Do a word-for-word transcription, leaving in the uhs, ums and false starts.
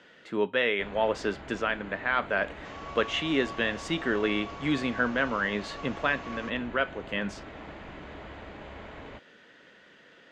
to obey, and Wallace has designed them to have that. But she has been secretly using her memories, implanting them in replicants.